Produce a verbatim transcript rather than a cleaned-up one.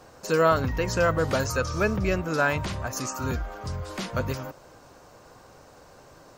around and takes the rubber bands that went beyond the line as he slid. But if